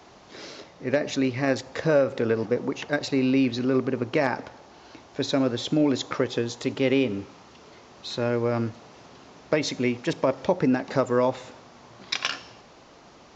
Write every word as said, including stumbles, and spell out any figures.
it actually has curved a little bit, which actually leaves a little bit of a gap for some of the smallest critters to get in. So um, basically, just by popping that cover off,